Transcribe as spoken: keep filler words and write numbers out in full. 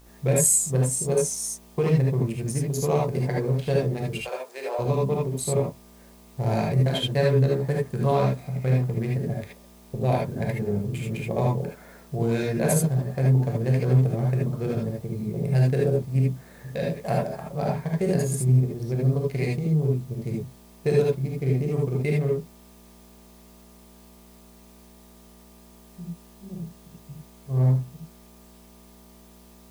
بس بس بس كل انك مش بتزيد بسرعه فدي حاجه وحشه، انك مش هتعرف تزيد عضلات برضه بسرعه. فانت عشان تعمل ده محتاج تضاعف حرفيا كميه الاكل، تضاعف الاكل مش مش بأفضل. وللاسف هتحتاج مكملات لو انت معاك المقدره انك تجيب. يعني هل تقدر تجيب آه، آه، حاجتين اساسيين بالنسبه لي، هما الكرياتين والبروتين. تقدر تجيب كرياتين وبروتين. آه.